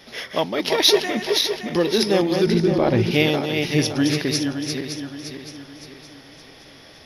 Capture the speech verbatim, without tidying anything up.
Oh my gosh, bro, this man was literally about to hand his briefcase.